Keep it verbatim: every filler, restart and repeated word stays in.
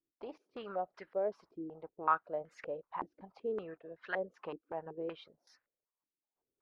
This theme of diversity in the park landscape has continued with landscape renovations.